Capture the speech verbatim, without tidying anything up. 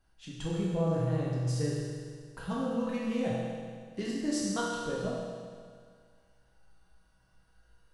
She took him by the hand and said, "Come and look in here. Isn't this much better?"